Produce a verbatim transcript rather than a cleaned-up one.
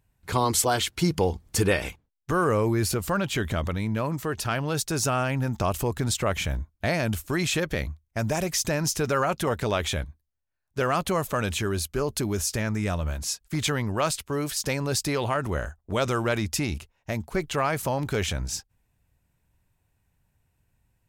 com slash people today. Burrow is a furniture company known for timeless design and thoughtful construction, and free shipping, and that extends to their outdoor collection. Their outdoor furniture is built to withstand the elements, featuring rust-proof stainless steel hardware, weather-ready teak, and quick-dry foam cushions.